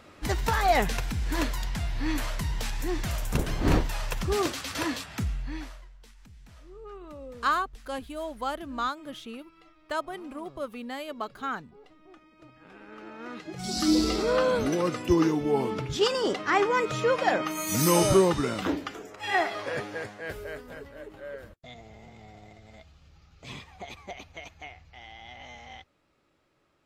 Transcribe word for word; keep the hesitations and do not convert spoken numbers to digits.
The fire! આપ કહ્યો વર માંગ શિવ, તબ નૃપ વિનય બખાન. What do you want? Genie, I want sugar. No problem.